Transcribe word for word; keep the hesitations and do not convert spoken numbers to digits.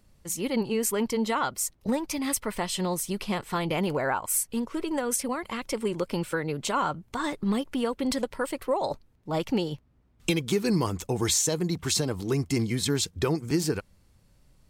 You didn't use LinkedIn Jobs. LinkedIn has professionals you can't find anywhere else, including those who aren't actively looking for a new job, but might be open to the perfect role, like me. In a given month, over seventy percent of LinkedIn users don't visit.